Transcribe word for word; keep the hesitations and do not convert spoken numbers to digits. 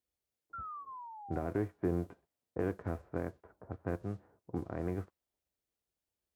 Dadurch sind L-Cassette-Kassetten um einiges